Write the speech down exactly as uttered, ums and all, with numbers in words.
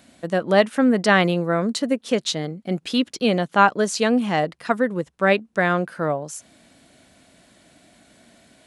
that led from the dining room to the kitchen and peeped in a thoughtless young head covered with bright brown curls.